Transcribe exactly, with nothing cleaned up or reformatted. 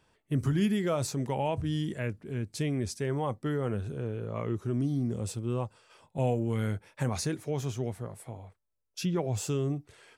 En politiker, som går op i, at øh, tingene stemmer, bøgerne øh, og økonomien osv., og, og øh, han var selv forsvarsordfører for ti år siden,